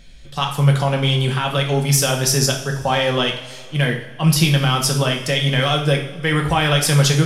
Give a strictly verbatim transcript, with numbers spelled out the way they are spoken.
platform economy and you have like all these services that require like, you know, umpteen amounts of like data, you know, like they require like so much of